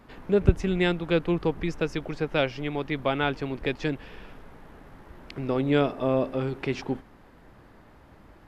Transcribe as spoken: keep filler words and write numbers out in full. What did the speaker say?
në të cilën janë duke tur këto pista, sikur se thash, një motiv banal që mund të ketë qenë ndonjë uh, keqkuptim